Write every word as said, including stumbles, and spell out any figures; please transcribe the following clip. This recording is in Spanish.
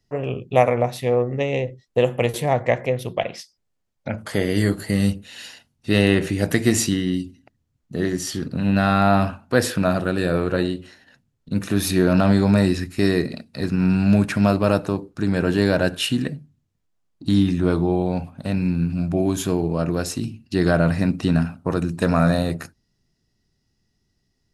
el- la relación de, de los precios acá que en su país. Ok, ok. Eh, fíjate que sí, es una, pues una realidad dura y inclusive un amigo me dice que es mucho más barato primero llegar a Chile y luego en un bus o algo así llegar a Argentina por el tema de